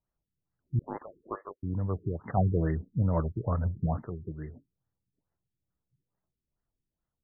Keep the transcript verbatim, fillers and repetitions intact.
the University of Calgary in order to earn his master's degree.